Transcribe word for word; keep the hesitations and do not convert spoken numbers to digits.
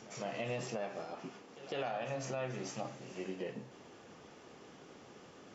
My N S life ah, okay lah, N S life is not really that